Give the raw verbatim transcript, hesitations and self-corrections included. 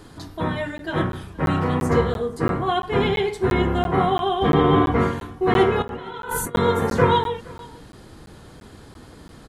Fire a gun, we can still do our bit with the hoe. When your muscles are strong,